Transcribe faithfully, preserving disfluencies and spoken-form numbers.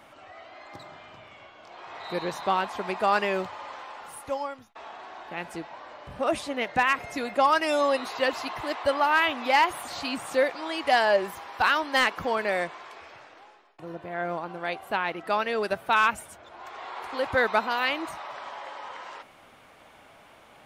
Good response from Egonu. Storms. Cantu pushing it back to Egonu, and does she clip the line? Yes, she certainly does. Found that corner. The libero on the right side. Egonu with a fast flipper behind.